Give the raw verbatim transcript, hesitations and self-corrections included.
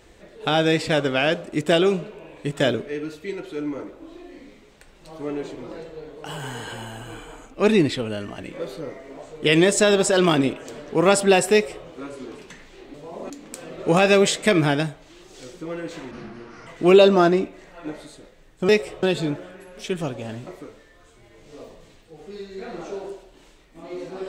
هذا ايش هذا بعد؟ ايطالو؟ ايطالو اي بس في نفسه الماني ثمانية وعشرين. آه. ورينا شغل الماني بس هذا. يعني نفس هذا بس الماني والراس بلاستيك؟ بلاستيك. وهذا وش كم هذا؟ ثمانية وعشرين. والالماني؟ نفس السعر. ثمانية وعشرين. شو الفرق يعني؟